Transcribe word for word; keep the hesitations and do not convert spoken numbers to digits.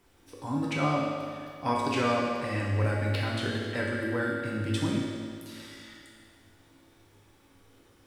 on the job, off the job, and what I've encountered everywhere in between.